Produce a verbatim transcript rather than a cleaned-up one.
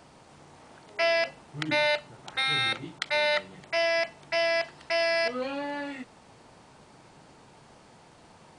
เฮ้ยจะตัดเครื่องดูดิเฮ้ย